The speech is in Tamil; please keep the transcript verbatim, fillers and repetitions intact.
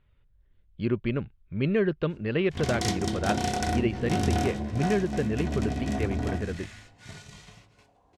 இருப்பினும், மின்னழுத்தம் நிலையற்றதாக இருப்பதால், இதை சரிசெய்ய மின்னழுத்த நிலைப்படுத்தி தேவைப்படுகிறது.